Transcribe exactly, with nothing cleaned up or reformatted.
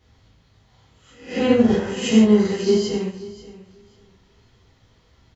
фильм приключения для детей